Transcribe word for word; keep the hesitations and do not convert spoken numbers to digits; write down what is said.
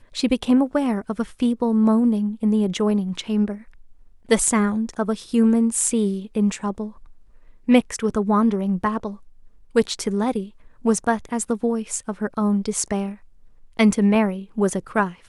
she became aware of a feeble moaning in the adjoining chamber, the sound of a human sea in trouble, mixed with a wandering babble, which to Letty was but as the voice of her own despair, and to Mary was a cry